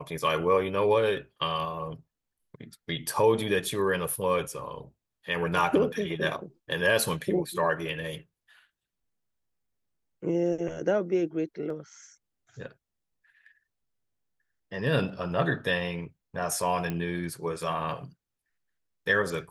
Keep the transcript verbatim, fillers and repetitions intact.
He's like, well, you know what? Um, we, we told you that you were in a flood zone and we're not going to pay it out. And that's when people start getting angry. Yeah, that would be a great loss. Yeah. And then another thing that I saw in the news was um, there was a